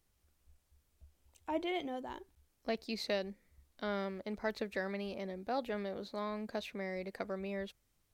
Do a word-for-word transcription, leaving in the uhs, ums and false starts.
I didn't know that. Like you said, um, in parts of Germany and in Belgium, it was long customary to cover mirrors